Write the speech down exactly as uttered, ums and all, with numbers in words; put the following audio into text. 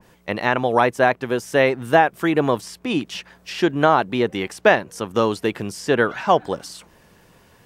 And animal rights activists say that freedom of speech should not be at the expense of those they consider helpless